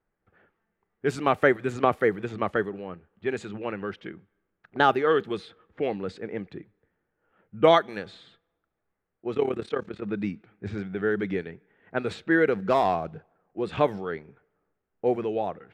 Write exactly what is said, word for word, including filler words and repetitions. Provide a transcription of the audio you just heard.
This is my favorite. This is my favorite. This is my favorite one. Genesis one and verse two. Now the earth was formless and empty. Darkness was over the surface of the deep. This is the very beginning. And the Spirit of God was hovering over the waters.